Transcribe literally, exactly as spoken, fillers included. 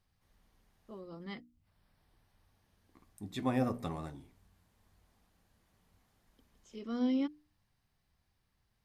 そうだね。一番嫌だったのは何？一番や、